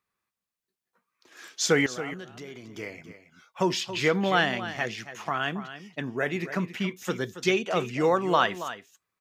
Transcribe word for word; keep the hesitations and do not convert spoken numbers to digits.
So you're so on the dating game. Host, Host Jim, Jim Lang has you primed and ready to compete for the date of your life.